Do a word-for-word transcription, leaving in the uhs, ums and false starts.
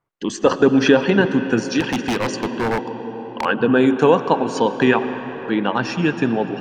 تستخدم شاحنة التسجيح في رصف الطرق عندما يتوقع الصقيع بين عشية وضحاها.